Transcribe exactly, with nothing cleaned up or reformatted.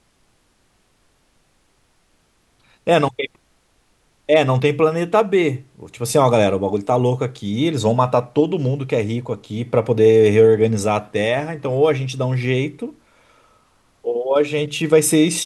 É, não tem, é, não tem planeta B. Tipo assim, ó, galera, o bagulho tá louco aqui, eles vão matar todo mundo que é rico aqui pra poder reorganizar a Terra. Então, ou a gente dá um jeito, ou a gente vai ser